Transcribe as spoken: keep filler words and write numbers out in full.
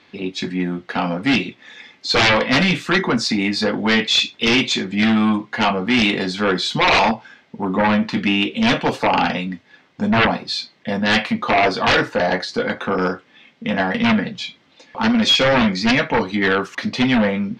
h of u comma v. So any frequencies at which h of u comma v is very small, we're going to be amplifying the noise, and that can cause artifacts to occur in our image. I'm going to show an example here, continuing